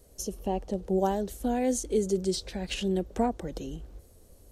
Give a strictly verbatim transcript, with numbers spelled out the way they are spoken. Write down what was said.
The effect of wildfires is the destruction of property.